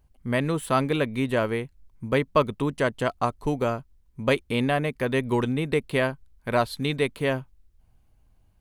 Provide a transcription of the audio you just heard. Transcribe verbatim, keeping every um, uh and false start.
ਮੈਨੂੰ ਸੰਗ ਲੱਗੀ ਜਾਵੇ ਬਈ ਭਗਤੂ ਚਾਚਾ ਆਖੂਗਾ ਬਈ ਇਨ੍ਹਾਂ ਨੇ ਕਦੇ ਗੁੜ ਨੀ ਦੇਖਿਆ, ਰਸ ਨੀ ਦੇਖਿਆ.